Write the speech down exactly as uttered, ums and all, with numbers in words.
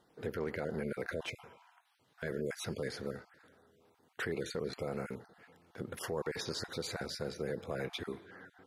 they've really gotten into the culture. I even read someplace of a treatise that was done on the four basic success as they apply to